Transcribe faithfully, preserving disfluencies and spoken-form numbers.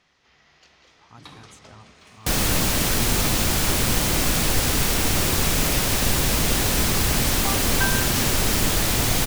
Podcast dot com.